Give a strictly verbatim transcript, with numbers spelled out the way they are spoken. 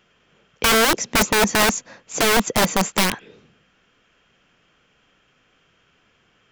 It makes business sense as a start.